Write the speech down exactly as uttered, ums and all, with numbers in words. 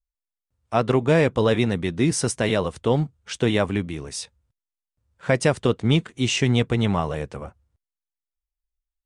А другая половина беды состояла в том, что я влюбилась. Хотя в тот миг еще не понимала этого.